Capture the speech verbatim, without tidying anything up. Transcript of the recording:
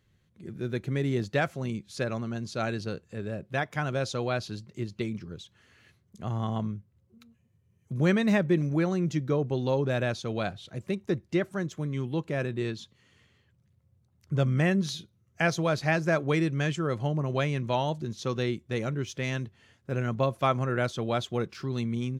the, the committee has definitely said on the men's side is a, that that kind of S O S is, is dangerous. Um, women have been willing to go below that S O S. I think the difference when you look at it is the men's S O S has that weighted measure of home and away involved, and so they they understand that an above five hundred S O S, what it truly means.